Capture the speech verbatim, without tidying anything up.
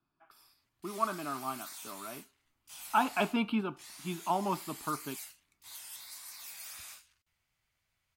We want him in our lineup still, right? I, I think he's a he's almost the perfect